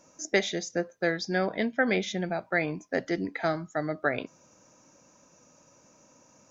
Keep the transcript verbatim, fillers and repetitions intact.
Suspicious that there's no information about brains that didn't come from a brain.